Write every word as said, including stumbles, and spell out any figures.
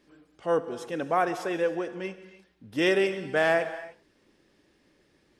purpose. Can the body say that with me? Getting back